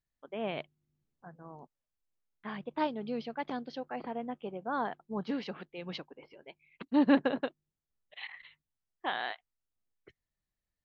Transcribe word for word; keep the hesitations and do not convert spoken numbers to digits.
ので、あの、はい。で、タイの住所がちゃんと紹介されなければ、もう住所不定無職ですよね。はい。